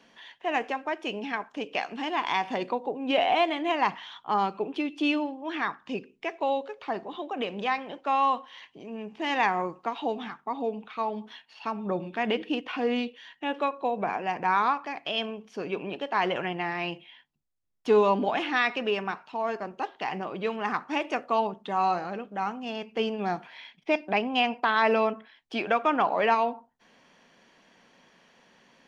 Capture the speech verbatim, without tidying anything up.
Thế là trong quá trình học thì cảm thấy là à thầy cô cũng dễ, nên thế là ờ, cũng chiêu chiêu cũng học, thì các cô các thầy cũng không có điểm danh nữa cô. Ừm, thế là có hôm học có hôm không, xong đùng cái đến khi thi, thế có cô bảo là đó các em sử dụng những cái tài liệu này này, chừa mỗi hai cái bìa mặt thôi, còn tất cả nội dung là học hết cho cô. Trời ơi lúc đó nghe tin mà sét đánh ngang tai luôn, chịu đâu có nổi đâu.